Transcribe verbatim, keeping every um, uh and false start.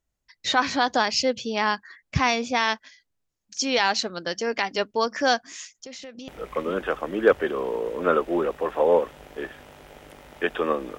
刷刷短视频啊，看一下剧啊什么的，就是感觉播客就是比 Con nuestra familia, pero una locura, por favor. Es, esto no, no,